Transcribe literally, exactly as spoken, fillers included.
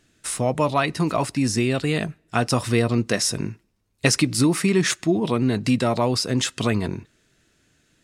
Vorbereitung auf die Serie als auch währenddessen. Es gibt so viele Spuren, die daraus entspringen.